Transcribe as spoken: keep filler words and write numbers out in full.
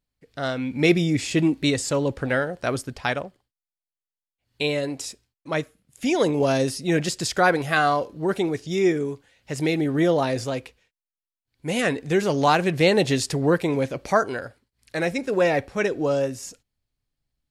Um, maybe you shouldn't be a solopreneur. That was the title. And my feeling was, you know, just describing how working with you has made me realize, like, man, there's a lot of advantages to working with a partner. And I think the way I put it was,